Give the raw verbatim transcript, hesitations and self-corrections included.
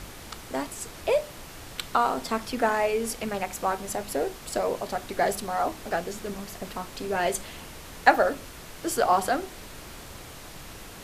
that's it. I'll talk to you guys in my next Vlogmas episode, so I'll talk to you guys tomorrow. Oh my god, this is the most I've talked to you guys ever. This is awesome.